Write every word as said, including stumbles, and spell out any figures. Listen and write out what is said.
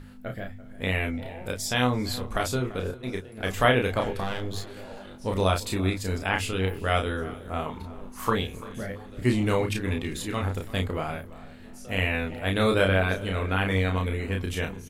Okay. And that sounds oppressive, but I think it, I tried it a couple times over the last two weeks, and it's actually rather um, freeing. Right. Because you know what you're going to do, so you don't have to think about it. And I know that at, you know, nine a.m. I'm going to hit the gym.